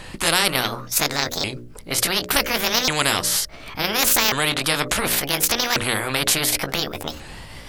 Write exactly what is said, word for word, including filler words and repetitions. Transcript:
that I know, said Loki, is to eat quicker than anyone else. And in this I am ready to give a proof against anyone here who may choose to compete with me.